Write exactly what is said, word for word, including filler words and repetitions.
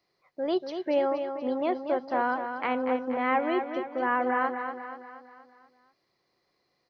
Litchfield, Minnesota, and was married to Clara.